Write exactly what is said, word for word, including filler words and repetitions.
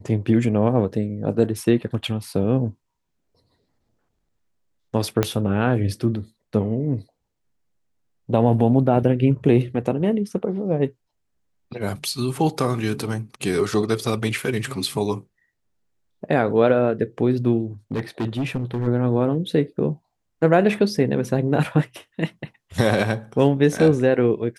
Tem build nova, tem a D L C, que é a continuação, novos personagens, tudo. Então, dá uma boa mudada na gameplay. Mas tá na minha lista pra jogar aí. É, preciso voltar um dia também, porque o jogo deve estar bem diferente, como você falou. É, agora, depois do, do Expedition que eu tô jogando agora, eu não sei o que eu. Na verdade, acho que eu sei, né? Vai ser Ragnarok. Vamos ver se eu É, zero o